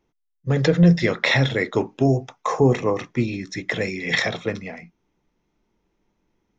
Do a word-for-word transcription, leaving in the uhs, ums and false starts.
Mae'n defnyddio cerrig o bob cwr o'r byd i greu ei cherfluniau.